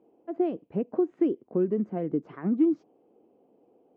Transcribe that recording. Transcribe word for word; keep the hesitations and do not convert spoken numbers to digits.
생 백호씨 골든차일드 장준씨